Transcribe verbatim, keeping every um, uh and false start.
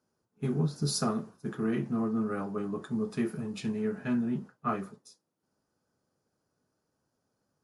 He was the son of the Great Northern Railway locomotive engineer Henry Ivatt.